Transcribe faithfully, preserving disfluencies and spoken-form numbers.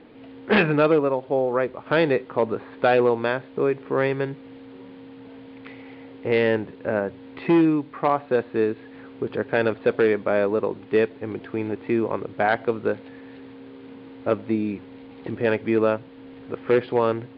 There's another little hole right behind it called the stylomastoid foramen, and uh, two processes which are kind of separated by a little dip in between the two on the back of the of the tympanic bulla. The first one